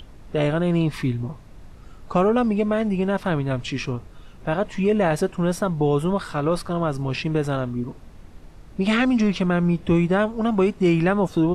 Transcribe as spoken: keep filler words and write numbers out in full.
دقیقاً این این فیلم‌ها. کارول هم میگه من دیگه نفهمیدم چی شد، فقط توی یه لحظه تونستم بازومو خلاص کنم از ماشین بزنم بیرون. میگه همینجوری که من میدویدم اونم با یه دیلم افتاده